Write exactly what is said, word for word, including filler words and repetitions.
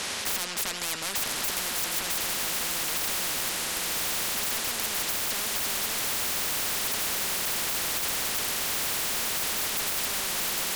from, from the emotions.